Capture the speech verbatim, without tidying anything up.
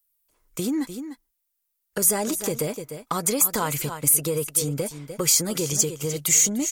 Değil mi? Değil mi? Özellikle de adres tarif etmesi gerektiğinde başına gelecekleri düşünmek